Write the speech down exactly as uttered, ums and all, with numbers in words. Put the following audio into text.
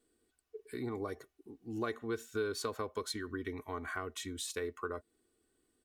you know, like like with the self-help books you're reading on how to stay productive,